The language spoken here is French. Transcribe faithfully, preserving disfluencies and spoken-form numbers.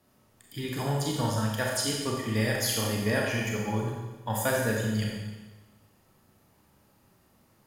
Il grandit dans un quartier populaire sur les berges du Rhône, en face d'Avignon.